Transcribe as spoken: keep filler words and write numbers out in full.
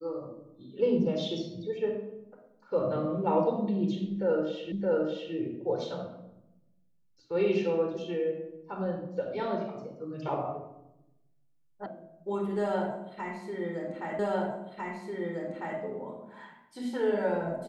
个另一件事情，就是可能劳动力真的是过剩，所以说就是他们怎么样的条件都能找到人。我觉得还是人太的，还是人太多，就是